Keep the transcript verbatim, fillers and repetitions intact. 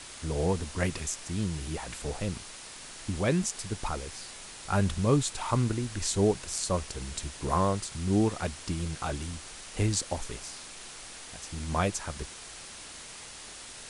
nor the great esteem he had for him. He went to the palace, and most humbly besought the Sultan to grant Nur ad-Din Ali his office, that he might have the